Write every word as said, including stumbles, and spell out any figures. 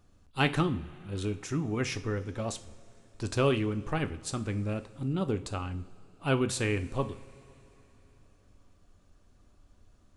I come, as a true worshipper of the gospel, to tell you in private something that another time I would say in public.